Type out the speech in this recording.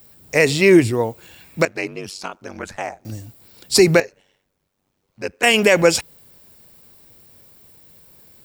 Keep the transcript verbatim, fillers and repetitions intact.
as usual, but they knew something was happening. See, but the thing that was